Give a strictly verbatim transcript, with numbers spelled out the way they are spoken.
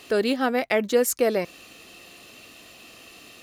तरी हांवें एडजस्ट केलें.